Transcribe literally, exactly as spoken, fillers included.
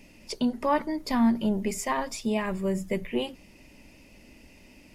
The most important town in Bisaltia was the Greek